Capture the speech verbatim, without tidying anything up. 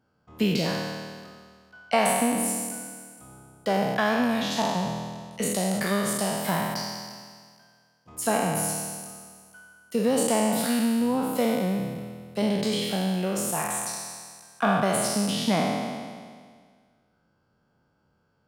wieder. Erstens, dein eigener Schatten ist dein größter Feind. Zweitens, du wirst deinen Frieden nur finden, wenn du dich von ihm lossagst. Am besten schnell.